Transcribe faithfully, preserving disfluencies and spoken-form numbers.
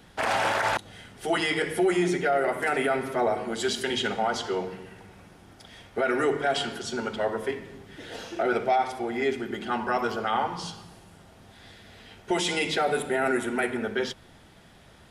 Four, year, four years ago, I found a young fella who was just finishing high school, who had a real passion for cinematography. Over the past four years, we've become brothers in arms, pushing each other's boundaries and making the best.